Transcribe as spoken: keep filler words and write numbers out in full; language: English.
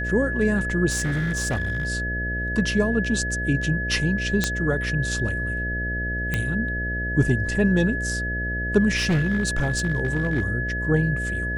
Shortly after receiving the summons, the geologist's agent changed his direction slightly, and within ten minutes, the machine was passing over a large grain field.